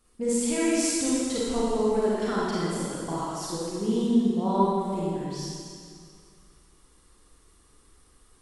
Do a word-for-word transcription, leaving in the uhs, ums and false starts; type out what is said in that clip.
Miss Terry stooped to poke over the contents of the box with lean, long fingers.